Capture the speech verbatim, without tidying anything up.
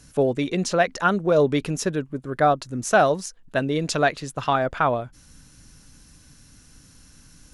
For the intellect and will be considered with regard to themselves, then the intellect is the higher power.